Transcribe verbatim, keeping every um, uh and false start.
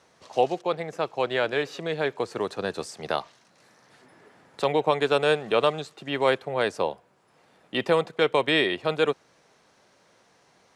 거부권 행사 건의안을 심의할 것으로 전해졌습니다. 정부 관계자는 연합뉴스티비와의 통화에서 이태원 특별법이 현재로